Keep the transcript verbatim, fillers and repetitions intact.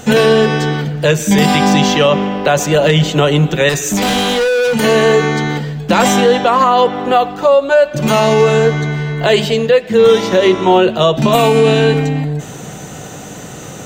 Es sind ich sicher, dass ihr euch noch interessiert, dass ihr überhaupt noch kommen trauet, euch in der Kirche mal erbaut.